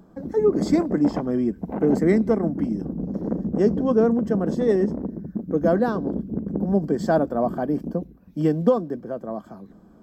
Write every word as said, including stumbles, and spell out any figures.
Algo que siempre le hizo Mevir, pero que se había interrumpido. Y ahí tuvo que ver mucho Mercedes, porque hablábamos cómo empezar a trabajar esto y en dónde empezar a trabajarlo.